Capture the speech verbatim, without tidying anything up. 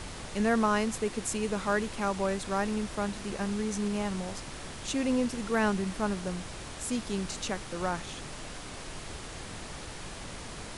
In their minds they could see the hardy cowboys riding in front of the unreasoning animals, shooting into the ground in front of them, seeking to check the rush.